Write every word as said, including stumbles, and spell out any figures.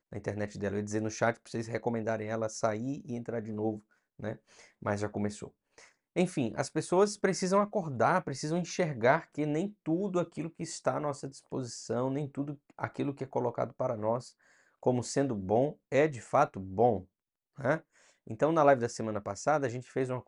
na internet dela. Eu ia dizer no chat para vocês recomendarem ela sair e entrar de novo, né? Mas já começou. Enfim, as pessoas precisam acordar, precisam enxergar que nem tudo aquilo que está à nossa disposição, nem tudo aquilo que é colocado para nós como sendo bom, é de fato bom, né? Então, na live da semana passada, a gente fez uma,